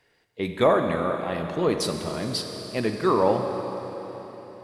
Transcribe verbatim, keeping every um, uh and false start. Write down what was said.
A gardener I employed sometimes, and a girl